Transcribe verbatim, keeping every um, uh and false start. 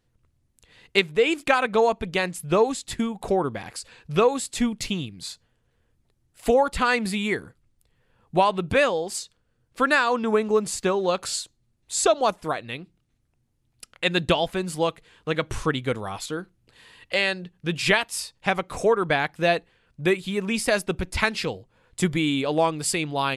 If they've got to go up against those two quarterbacks, those two teams, four times a year, while the Bills, for now, New England still looks somewhat threatening, and the Dolphins look like a pretty good roster, and the Jets have a quarterback that, that he at least has the potential to be along the same line